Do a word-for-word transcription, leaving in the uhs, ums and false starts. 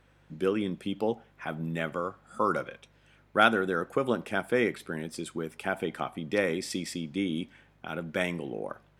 billion people have never heard of it. Rather, their equivalent cafe experience is with Cafe Coffee Day, C C D, out of Bangalore.